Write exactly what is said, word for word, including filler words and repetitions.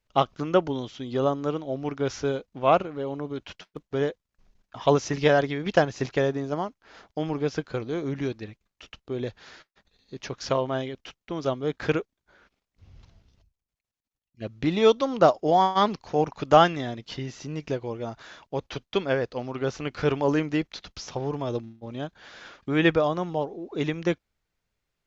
Aklında bulunsun. Yılanların omurgası var ve onu böyle tutup böyle halı silkeler gibi bir tane silkelediğin zaman omurgası kırılıyor, ölüyor direkt. Tutup böyle e, çok savmaya tuttuğum zaman böyle kır ya biliyordum da o an korkudan yani kesinlikle korkudan. O tuttum evet omurgasını kırmalıyım deyip tutup savurmadım onu ya. Öyle bir anım var. O elimde